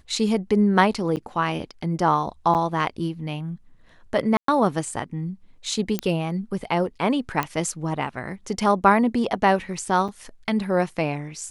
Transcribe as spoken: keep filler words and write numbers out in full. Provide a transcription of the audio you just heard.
She had been mightily quiet and dull all that evening, but now of a sudden she began, without any preface whatever, to tell Barnaby about herself and her affairs.